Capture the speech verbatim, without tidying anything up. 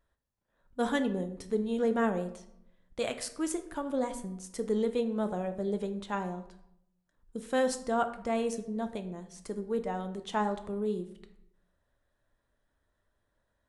The honeymoon to the newly married, the exquisite convalescence to the living mother of a living child, the first dark days of nothingness to the widow and the child bereaved.